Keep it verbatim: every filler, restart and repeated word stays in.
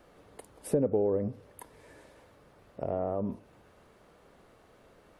centre boring. Um,